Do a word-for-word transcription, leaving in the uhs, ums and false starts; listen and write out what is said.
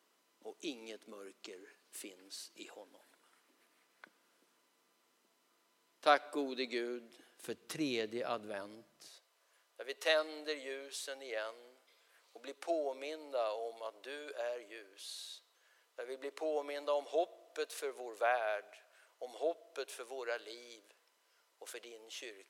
och inget mörker finns i honom. Tack gode Gud för tredje advent. Där vi tänder ljusen igen och blir påminda om att du är ljus. Där vi blir påminda om hoppet för vår värld, om hoppet för våra liv och för din kyrka.